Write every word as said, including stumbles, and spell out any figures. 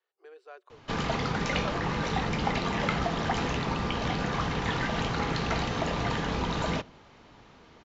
Mehmet Zahid Komutanım.